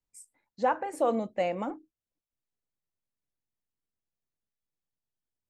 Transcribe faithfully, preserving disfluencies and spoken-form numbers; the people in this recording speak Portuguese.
Já pensou no tema?